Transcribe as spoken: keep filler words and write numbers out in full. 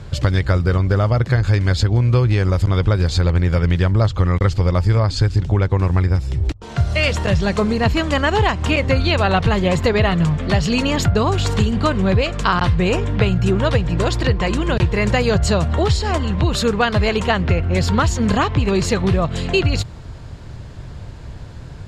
España y Calderón de la Barca, en Jaime segundo, y en la zona de playas, en la avenida de Miriam Blasco. En el resto de la ciudad se circula con normalidad. Esta es la combinación ganadora que te lleva a la playa este verano. Las líneas dos, cinco, nueve, A, B, veintiuno, veintidós, treinta y uno y treinta y ocho. Usa el bus urbano de Alicante. Es más rápido y seguro. Y